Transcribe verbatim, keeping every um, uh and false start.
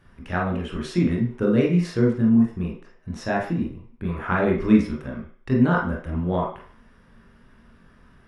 The Calendars were seated, the ladies served them with meat, and Safie, being highly pleased with them, did not let them want.